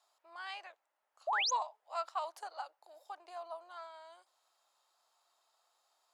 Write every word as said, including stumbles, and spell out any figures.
ไม่แต่เขาบอกว่าเขาจะรักกูคนเดียวแล้วนะ